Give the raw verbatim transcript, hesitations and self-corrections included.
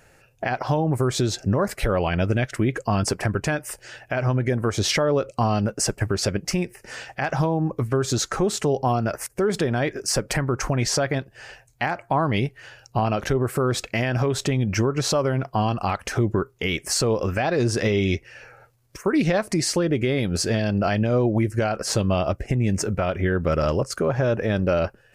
At home versus North Carolina the next week on September tenth. At home again versus Charlotte on September seventeenth. At home versus Coastal on Thursday night, September twenty-second. At Army on October first, and hosting Georgia Southern on October eighth. So that is a pretty hefty slate of games, and I know we've got some uh, opinions about here, but uh, let's go ahead and uh,